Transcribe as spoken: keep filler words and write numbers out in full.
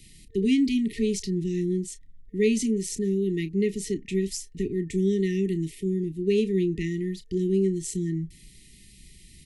The wind increased in violence, raising the snow in magnificent drifts that were drawn out in the form of wavering banners blowing in the sun.